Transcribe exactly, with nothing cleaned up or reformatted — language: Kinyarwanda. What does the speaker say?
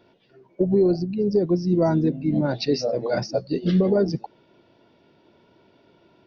Ubuyobozi bw'inzego z'ibanze bw'i Manchester bwasabye imbabazi ku